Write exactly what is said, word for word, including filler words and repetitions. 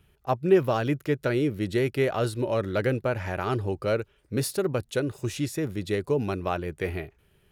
اپنے والد کے تئیں وجے کے عزم اور لگن پر حیران ہو کر مسٹر بچن خوشی سے وجے کو منوا لیتے ہیں۔